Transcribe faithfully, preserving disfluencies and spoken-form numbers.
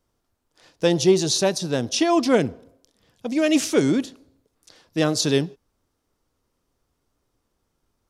Then Jesus said to them, "Children, have you any food?" They answered him,